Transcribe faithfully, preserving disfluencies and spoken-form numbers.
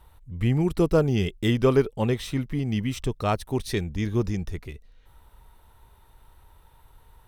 বিমূর্ততা নিয়ে এই দলের অনেক শিল্পীই নিবিষ্ট কাজ করছেন দীর্ঘদিন থেকে